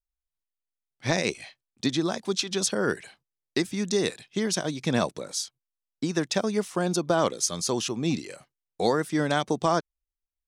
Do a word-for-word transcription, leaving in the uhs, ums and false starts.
Hey, did you like what you just heard? If you did, here's how you can help us. Either tell your friends about us on social media, or if you're an Apple Podcast,